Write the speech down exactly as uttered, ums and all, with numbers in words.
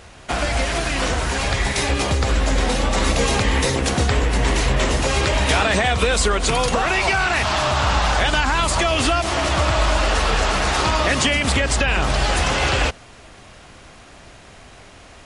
Gotta have this or it's over. And he got it! And the house goes up. And James gets down.